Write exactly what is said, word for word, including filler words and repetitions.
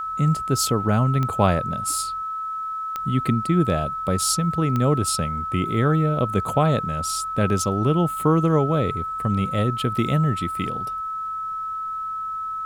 into the surrounding quietness. You can do that by simply noticing the area of the quietness that is a little further away from the edge of the energy field.